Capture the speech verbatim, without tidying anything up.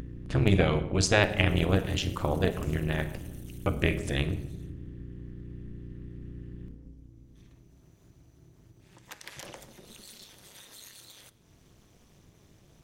Tell me though, was that amulet, as you called it, on your neck a big thing?